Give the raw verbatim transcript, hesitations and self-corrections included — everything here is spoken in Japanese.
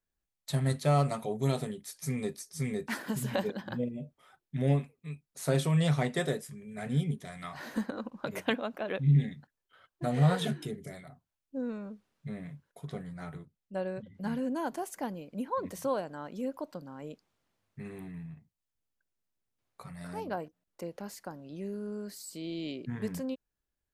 ちゃめちゃなんかオブラートに包んで包んで包そんで、うやな。もう、もう、ん最初に入ってたやつ何みたいな。わかるわかる。うん。何の話だっけみたいな、うん。うん、ことになる。なる、なるな。確かに。日本ってうん。そうやな。言うことない。うん。かね。海外って確かに言うし、うん。別に